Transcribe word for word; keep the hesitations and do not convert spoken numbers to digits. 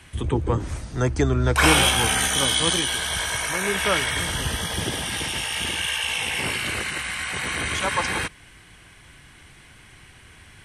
Тут опа, накинули на клемму. Вот, смотрите, моментально. Сейчас посмотрим.